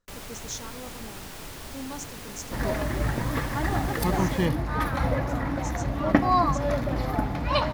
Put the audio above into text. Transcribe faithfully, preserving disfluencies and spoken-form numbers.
It was the shadow of a man who must have been standing. I don't know.